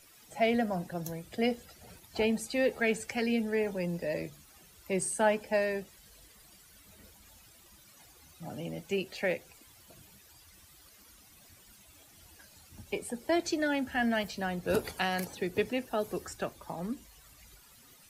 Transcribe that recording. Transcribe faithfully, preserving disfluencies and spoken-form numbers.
Taylor Montgomery Clift, James Stewart, Grace Kelly in Rear Window. Here's Psycho, Marlene Dietrich. It's a thirty-nine pounds ninety-nine book, and through bibliophile books dot com.